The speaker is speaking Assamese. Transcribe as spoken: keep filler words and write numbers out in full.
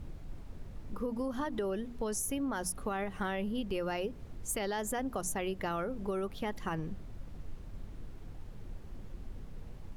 ঘুগুহা দৌল পশ্চিম মাছখোৱাৰ হাৰহি দেৱাই চেলাজান কছাৰী গাঁৱৰ গৰখীয়া থান